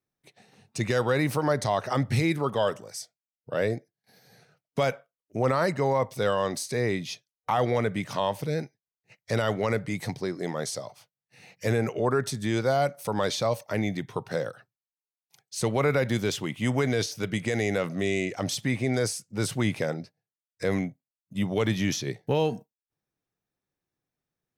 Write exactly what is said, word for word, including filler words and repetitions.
to get ready for my talk. I'm paid regardless, right? But when I go up there on stage, I want to be confident and I want to be completely myself. And in order to do that for myself, I need to prepare. So what did I do this week? You witnessed the beginning of me. I'm speaking this this weekend. And you, what did you see? Well,